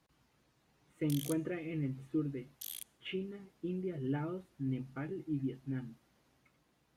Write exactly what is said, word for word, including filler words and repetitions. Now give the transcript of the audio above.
Se encuentra en el sur de China, India, Laos, Nepal y Vietnam.